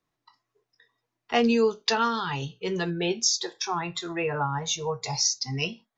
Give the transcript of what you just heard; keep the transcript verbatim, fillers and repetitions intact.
Then you'll die in the midst of trying to realize your destiny.